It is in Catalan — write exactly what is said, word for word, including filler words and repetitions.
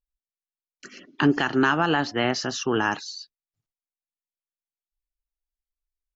Encarnava les deesses solars.